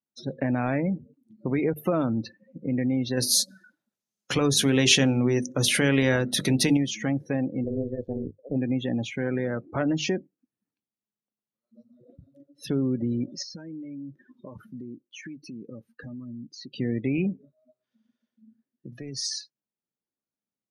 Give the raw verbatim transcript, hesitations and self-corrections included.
and I reaffirmed Indonesia's close relation with Australia to continue to strengthen Indonesia and, Indonesia and Australia partnership through the signing of the Treaty of Common Security. This